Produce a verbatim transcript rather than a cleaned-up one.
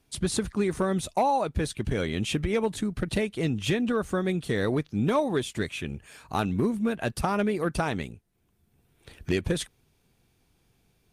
specifically affirms all Episcopalians should be able to partake in gender-affirming care with no restriction on movement, autonomy, or timing. The Episcopal